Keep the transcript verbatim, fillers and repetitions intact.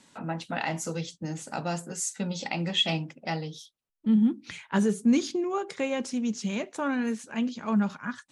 manchmal einzurichten ist. Aber es ist für mich ein Geschenk, ehrlich. Mhm. Also es ist nicht nur Kreativität, sondern es ist eigentlich auch noch Acht,